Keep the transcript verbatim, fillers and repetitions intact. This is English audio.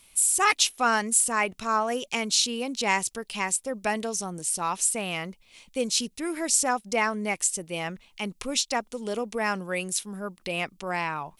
"Such fun!" sighed Polly, and she and Jasper cast their bundles on the soft sand. Then she threw herself down next to them and pushed up the little brown rings from her damp brow.